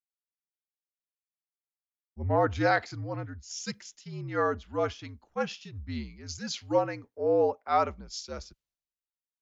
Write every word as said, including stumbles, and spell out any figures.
Lamar Jackson, one hundred sixteen yards rushing. Question being, is this running all out of necessity?